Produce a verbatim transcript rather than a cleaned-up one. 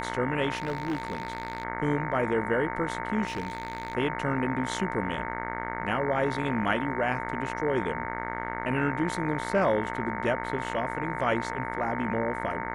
extermination of weaklings, whom by their very persecutions they had turned into supermen, now rising in mighty wrath to destroy them, and in reducing themselves to the depths of softening vice and flabby moral fiber.